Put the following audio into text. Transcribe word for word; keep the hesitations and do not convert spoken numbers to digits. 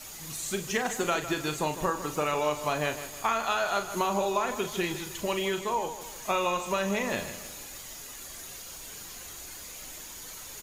suggest that I did this on purpose, that I lost my hand. I, I, I, my whole life has changed. At twenty years old, I lost my hand.